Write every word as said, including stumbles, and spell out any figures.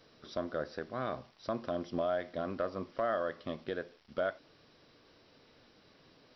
Some guys say, wow, sometimes my gun doesn't fire, I can't get it back.